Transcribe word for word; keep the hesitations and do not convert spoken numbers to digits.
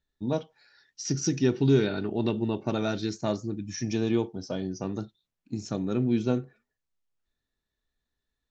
bunlar sık sık yapılıyor yani. Ona buna para vereceğiz tarzında bir düşünceleri yok mesela insanda insanların. Bu yüzden